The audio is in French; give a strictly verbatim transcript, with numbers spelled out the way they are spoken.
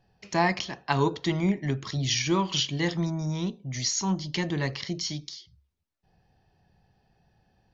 Le spectacle a obtenu le prix Georges Lherminier du Syndicat de la critique.